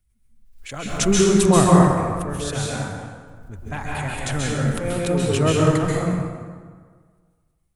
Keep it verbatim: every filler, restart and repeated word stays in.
Shot true to its mark, first set, with back half turn, failed to observe the